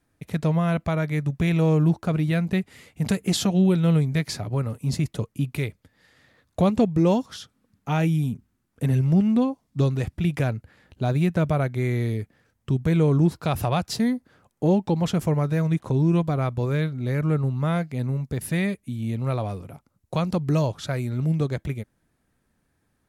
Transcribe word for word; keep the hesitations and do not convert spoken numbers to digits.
que tomar para que tu pelo luzca brillante. Entonces eso Google no lo indexa. Bueno, insisto, ¿y qué? ¿Cuántos blogs hay en el mundo donde explican la dieta para que tu pelo luzca azabache o cómo se formatea un disco duro para poder leerlo en un Mac, en un P C y en una lavadora? ¿Cuántos blogs hay en el mundo que expliquen?